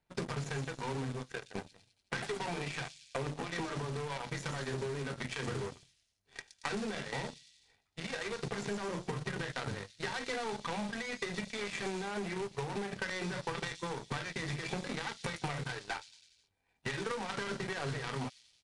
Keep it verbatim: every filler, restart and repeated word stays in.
Percent government ಸೇರ್ತಾನೆ. ಪ್ರತಿಯೊಬ್ಬ ಮನುಷ್ಯ ಅವನು ಕೂಲಿ ಮಾಡ್ಬೋದು, ಆಫೀಸರ್ ಆಗಿರ್ಬೋದು, ಇಲ್ಲ ಭಿಕ್ಷೆ ಬಿಡ್ಬೋದು. ಅಂದ್ಮೇಲೆ ಈ ಐವತ್ತು ಪರ್ಸೆಂಟ್ ಅವ್ರು ಕೊಡ್ತಿರ್ಬೇಕಾದ್ರೆ ಯಾಕೆ ನಾವು ಕಂಪ್ಲೀಟ್ ಎಜುಕೇಶನ್ ನ ನೀವು ಗೌರ್ಮೆಂಟ್ ಕಡೆಯಿಂದ ಕೊಡಬೇಕು, ಕ್ವಾಲಿಟಿ ಎಜುಕೇಶನ್ ಅಂತ ಯಾಕೆ ಫೈಟ್ ಮಾಡ್ತಾ ಇಲ್ಲ? ಎಲ್ಲರೂ ಮಾತಾಡ್ತೀವಿ, ಅಲ್ಲಿ ಯಾರು